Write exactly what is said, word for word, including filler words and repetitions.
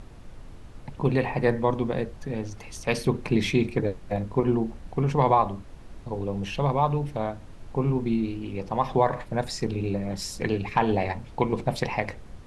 كل الحاجات برضو بقت تحس تحسه كليشيه كده، يعني كله كله شبه بعضه، أو لو مش شبه بعضه فكله بيتمحور في نفس ال- الحلة، يعني كله في نفس الحاجة.